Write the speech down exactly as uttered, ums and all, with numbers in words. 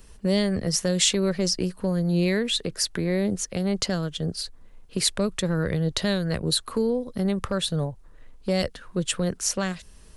Then, as though she were his equal in years, experience, and intelligence, he spoke to her in a tone that was cool and impersonal, yet which went slash